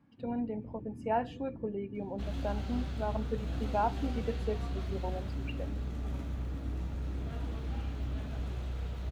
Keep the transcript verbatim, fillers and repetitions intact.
Einrichtungen dem Provinzialschulkollegium unterstanden, waren für die privaten die Bezirksregierungen zuständig.